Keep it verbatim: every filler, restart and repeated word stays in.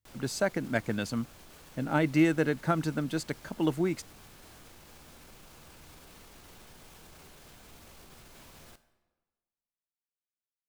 A second mechanism, an idea that had come to them just a couple of weeks.